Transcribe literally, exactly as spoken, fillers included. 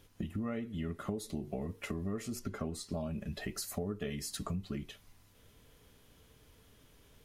The Uraidgir coastal work traverses the coastline and takes four days to complete.